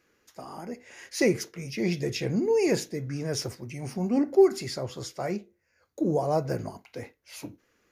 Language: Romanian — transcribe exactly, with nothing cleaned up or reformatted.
stare, se explice și de ce nu este bine să fugi în fundul curții sau să stai cu oala de noapte sub